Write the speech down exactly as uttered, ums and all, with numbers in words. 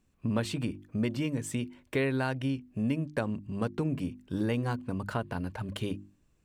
ꯃꯁꯤꯒꯤ ꯃꯤꯠꯌꯦꯡ ꯑꯁꯤ ꯀꯦꯔꯂꯥꯒꯤ ꯅꯤꯡꯇꯝ ꯃꯇꯨꯡꯒꯤ ꯂꯩꯉꯥꯛꯅ ꯃꯈꯥ ꯇꯥꯅ ꯊꯝꯈꯤ꯫